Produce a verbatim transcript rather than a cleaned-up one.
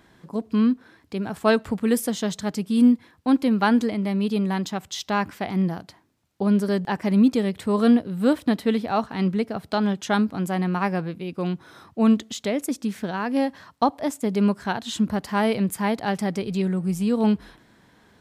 Gruppen, dem Erfolg populistischer Strategien und dem Wandel in der Medienlandschaft stark verändert. Unsere Akademiedirektorin wirft natürlich auch einen Blick auf Donald Trump und seine Magerbewegung und stellt sich die Frage, ob es der Demokratischen Partei im Zeitalter der Ideologisierung